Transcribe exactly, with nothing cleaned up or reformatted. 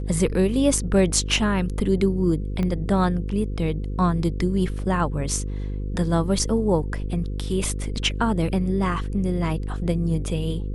as the earliest birds chimed through the wood and the dawn glittered on the dewy flowers, the lovers awoke and kissed each other and laughed in the light of the new day.